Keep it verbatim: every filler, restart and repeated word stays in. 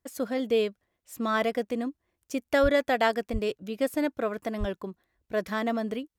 സുഹെൽദേവ് സ്മാരകത്തിനും ചിത്തൗര തടാകത്തിന്റെ വികസന പ്രവർത്തനങ്ങൾക്കും പ്രധാനമന്ത്രി